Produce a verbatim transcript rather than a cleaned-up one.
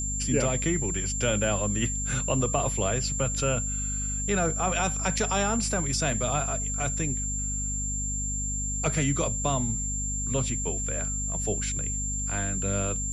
the entire yeah. keyboard it's turned out on the on the butterflies. But uh, you know, I, I, I understand what you're saying, but I, I, I think okay, you've got a bum Logic board there, unfortunately, and uh,